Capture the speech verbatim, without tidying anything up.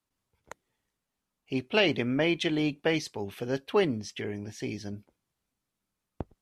He played in Major League Baseball for the Twins during the season.